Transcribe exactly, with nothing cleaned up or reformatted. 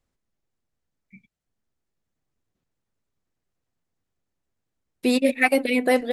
في حاجة تانية طيب